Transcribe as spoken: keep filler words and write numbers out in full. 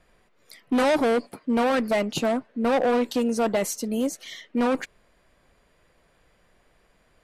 No hope, no adventure, no old kings or destinies, no